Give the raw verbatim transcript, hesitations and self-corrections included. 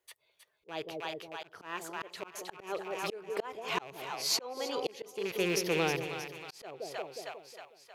Like, like, like a class that talks about your gut health. So many interesting things to learn. So, so, so, so, so.